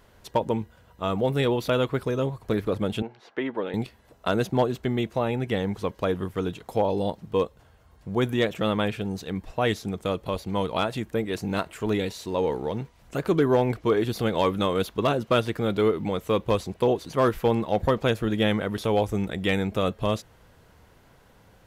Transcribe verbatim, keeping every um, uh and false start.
spot them. Um, one thing I will say though quickly though, I completely forgot to mention, speedrunning, and this might just be me playing the game because I've played with Village quite a lot, but with the extra animations in place in the third person mode, I actually think it's naturally a slower run. That could be wrong, but it's just something I've noticed, but that is basically going to do it with my third person thoughts. It's very fun. I'll probably play through the game every so often again in third person.